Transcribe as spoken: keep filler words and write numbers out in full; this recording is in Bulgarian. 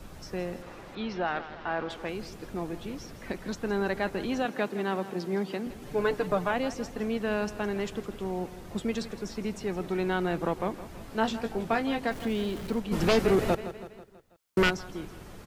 се Изар Aerospace Technologies, кръстене на реката Изар, която минава през Мюнхен. В момента Бавария се стреми да стане нещо като космическата Силициева долина на Европа. Нашата компания, както и други две германски